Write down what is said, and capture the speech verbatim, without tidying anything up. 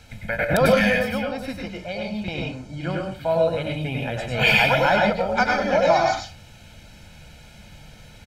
No, you, you don't listen to anything. You don't follow anything I say. I, I, I, I, I, I, I, I